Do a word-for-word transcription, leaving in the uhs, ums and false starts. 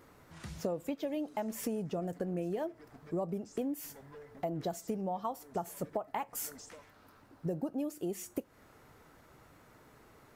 So featuring M C Jonathan Mayer, Robin Ince, and Justin Morehouse plus support acts. The good news is